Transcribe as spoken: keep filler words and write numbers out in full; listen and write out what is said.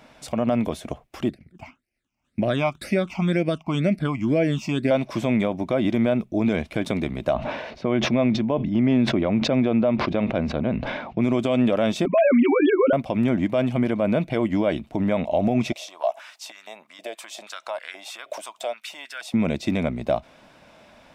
선언한 것으로 풀이됩니다. 마약 투약 혐의를 받고 있는 배우 유아인 씨에 대한 구속 여부가 이르면 오늘 결정됩니다. 서울중앙지법 이민수 영장전담 부장판사는 오늘 오전 열한 시 법률 위반 혐의를 받는 배우 유아인, 본명 엄홍식 씨와 지인인 미대 출신 작가 A씨의 구속 전 피의자 신문을 진행합니다.